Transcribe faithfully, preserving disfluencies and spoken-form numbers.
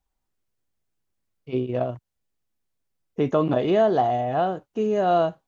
thì ờ, thì tôi nghĩ á là á, cái ờ,